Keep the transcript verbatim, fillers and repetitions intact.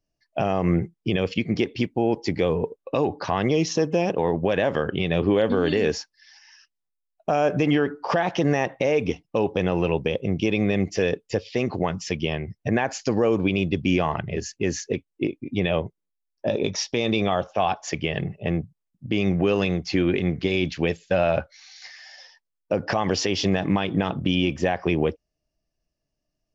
Um, you know, if you can get people to go, oh, Kanye said that, or whatever, you know, whoever mm-hmm. it is, uh, then you're cracking that egg open a little bit and getting them to to think once again. And that's the road we need to be on, is, is you know, expanding our thoughts again and being willing to engage with uh, a conversation that might not be exactly what